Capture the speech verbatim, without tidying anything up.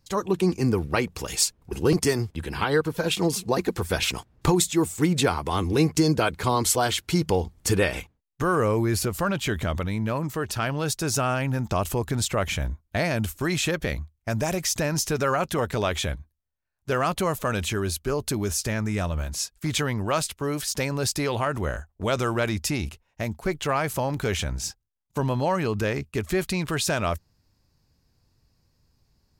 Start looking in the right place. With LinkedIn, you can hire professionals like a professional. Post your free job on linkedin dot com slash people today. Burrow is a furniture company known for timeless design and thoughtful construction, and free shipping, and that extends to their outdoor collection. Their outdoor furniture is built to withstand the elements, featuring rust-proof stainless steel hardware, weather-ready teak, and quick-dry foam cushions. For Memorial Day, get fifteen percent off